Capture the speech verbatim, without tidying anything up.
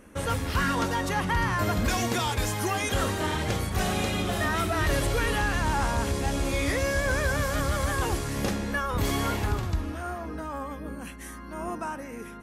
The power that you have. No God is greater. Nobody's greater than you. No, no, no, no, no, nobody.